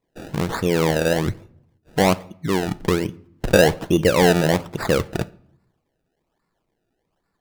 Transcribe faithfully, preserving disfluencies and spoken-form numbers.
So, what do we put with the almost circle?